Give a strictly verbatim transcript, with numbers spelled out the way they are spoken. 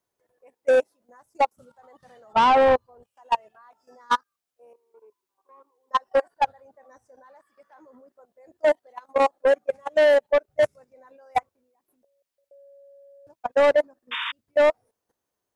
este gimnasio absolutamente renovado, con sala de máquinas, eh, con un alto estándar internacional, así que estamos muy contentos, esperamos poder llenarlo de deporte, poder llenarlo de actividad, los valores, los principios